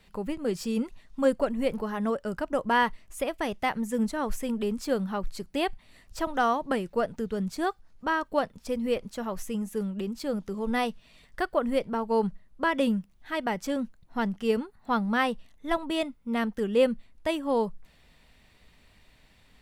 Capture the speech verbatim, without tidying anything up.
covid mười chín, mười quận huyện của Hà Nội ở cấp độ ba sẽ phải tạm dừng cho học sinh đến trường học trực tiếp. Trong đó, bảy quận từ tuần trước, ba quận trên huyện cho học sinh dừng đến trường từ hôm nay. Các quận huyện bao gồm Ba Đình, Hai Bà Trưng, Hoàn Kiếm, Hoàng Mai, Long Biên, Nam Từ Liêm, Tây Hồ,